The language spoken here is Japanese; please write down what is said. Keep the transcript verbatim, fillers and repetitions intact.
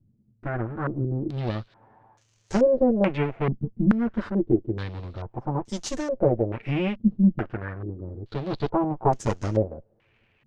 なるほどには、単純な情報と入力しなきゃいけないものがあって、その一段階でも永遠にしなきゃいけないものがあると、もう途端にこいつはダメになる。